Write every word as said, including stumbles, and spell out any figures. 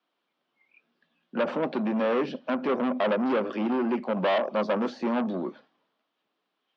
La fonte des neiges interrompt à la mi-avril les combats dans un océan boueux.